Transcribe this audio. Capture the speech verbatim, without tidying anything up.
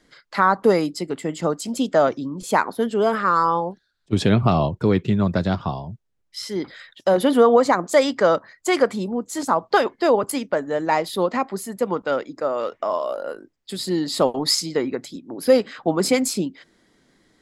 它对这个全球经济的影响。孙主任好。主持人好，各位听众大家好。是，呃，孙主任，我想这一个这个题目，至少对对我自己本人来说，它不是这么的一个呃，就是熟悉的一个题目，所以我们先请